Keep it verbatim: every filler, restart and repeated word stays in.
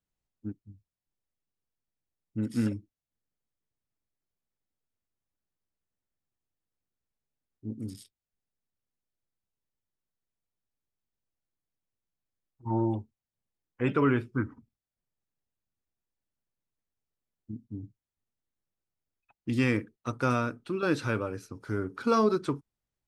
음, 음, 음, 음, 음. 어, 에이더블유에스. 음, 음. 이게 아까 좀 전에 잘 말했어. 그 클라우드 쪽